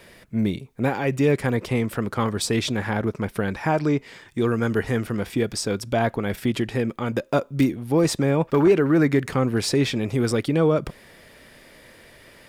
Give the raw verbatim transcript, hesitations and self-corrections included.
me. And that idea kind of came from a conversation I had with my friend Hadley. You'll remember him from a few episodes back when I featured him on the Upbeat Voicemail. But we had a really good conversation, and he was like, you know what?